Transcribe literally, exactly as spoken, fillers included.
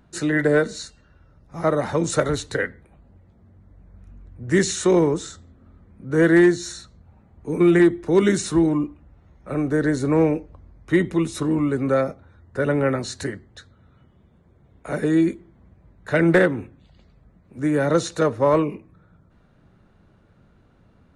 leaders are house arrested. This shows there is only police rule and there is no people's rule in the Telangana state. I condemn the arrest of all